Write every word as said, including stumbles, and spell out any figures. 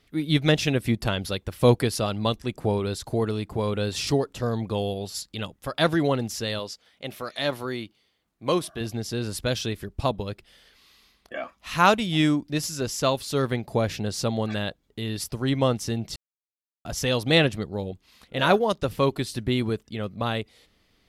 You've mentioned a few times, like the focus on monthly quotas, quarterly quotas, short-term goals, you know, for everyone in sales and for every, most businesses, especially if you're public. Yeah. How do you, this is a self-serving question as someone that is three months into a sales management role, and I want the focus to be with, you know, my